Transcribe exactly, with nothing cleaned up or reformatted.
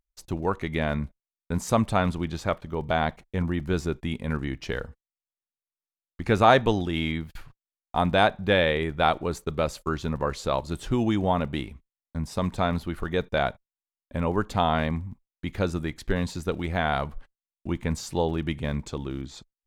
to work again, then sometimes we just have to go back and revisit the interview chair. Because I believe on that day, that was the best version of ourselves. It's who we want to be. And sometimes we forget that. And over time, because of the experiences that we have, we can slowly begin to lose